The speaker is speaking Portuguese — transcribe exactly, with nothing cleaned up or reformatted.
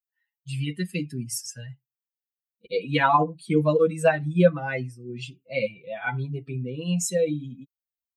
devia ter feito isso, sabe? É, e é algo que eu valorizaria mais hoje. É, é a minha independência e